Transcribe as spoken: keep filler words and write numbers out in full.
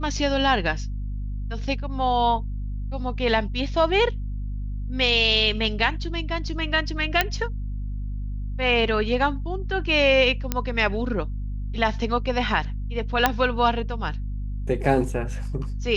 demasiado largas. Entonces como, como que la empiezo a ver, me, me engancho, me engancho, me engancho, me engancho, pero llega un punto que como que me aburro y las tengo que dejar y después las vuelvo a retomar. Te cansas. Sí.